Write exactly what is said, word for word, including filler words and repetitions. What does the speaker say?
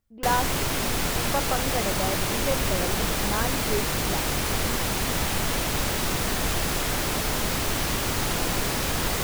Glass ಉಪಪಂಗಡದ ಜೀವಗಳಲ್ಲಿ ನಾಲಿಗೆ ಇಲ್ಲ.